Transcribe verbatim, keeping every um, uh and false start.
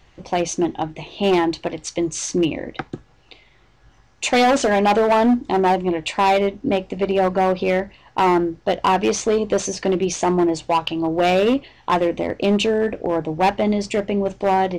placement of the hand, but it's been smeared. Trails are another one. I'm not going to try to make the video go here, um, but obviously this is going to be someone is walking away, either they're injured or the weapon is dripping with blood.